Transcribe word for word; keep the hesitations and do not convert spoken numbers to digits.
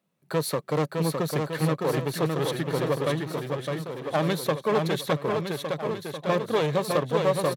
ଏକ ସକାରାତ୍ମକ ଶିକ୍ଷଣ ପରିବେଶ ସୃଷ୍ଟି କରିବା ପାଇଁ ଆମେ ସକଳ ଚେଷ୍ଟା କରୁ, ମାତ୍ର ଏହା ସର୍ବଦା